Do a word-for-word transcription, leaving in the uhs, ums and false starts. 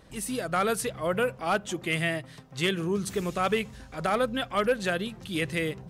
इसी अदालत से ऑर्डर आ चुके हैं। जेल रूल्स के मुताबिक अदालत ने ऑर्डर जारी किए थे।